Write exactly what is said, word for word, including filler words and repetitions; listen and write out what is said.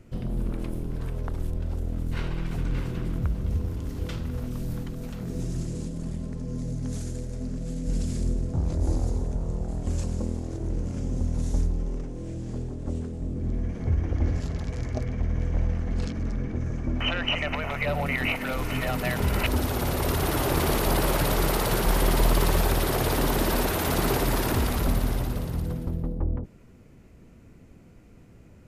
Searching, I believe we got one of your strobes down there.